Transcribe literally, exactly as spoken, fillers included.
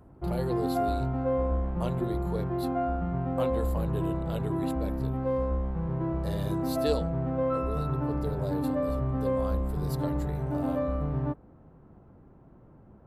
tirelessly under-equipped, underfunded, and under-respected, and still are willing to put their lives on the, the line for this country. Um,